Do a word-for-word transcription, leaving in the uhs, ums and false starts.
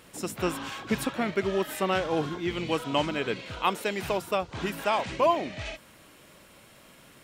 sisters who took home big awards tonight or who even was nominated. I'm Sammy Sosa. Peace out. Boom.